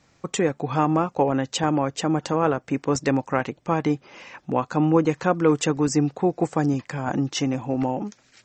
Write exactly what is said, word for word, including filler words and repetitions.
Changamoto ya kuhama kwa wanachama wa chama tawala People's Democratic Party mwaka mmoja kabla uchaguzi mkuu kufanyika nchini humo.